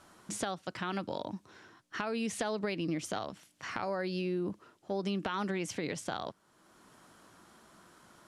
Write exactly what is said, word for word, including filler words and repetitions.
self-accountable? How are you celebrating yourself? How are you holding boundaries for yourself?